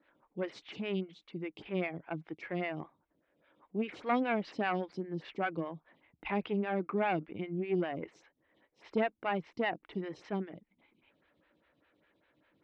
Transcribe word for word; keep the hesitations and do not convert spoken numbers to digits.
was changed to the care of the trail. We flung ourselves in the struggle, packing our grub in relays, step by step to the summit.